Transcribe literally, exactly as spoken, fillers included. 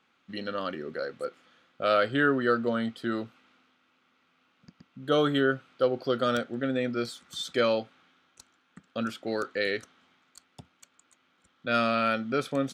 being an audio guy. But uh, here we are going to go here, double click on it. We're going to name this Skel underscore A. Now this one's